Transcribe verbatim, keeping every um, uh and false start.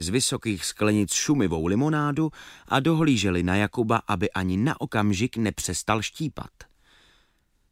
z vysokých sklenic šumivou limonádu a dohlíželi na Jakuba, aby ani na okamžik nepřestal štípat.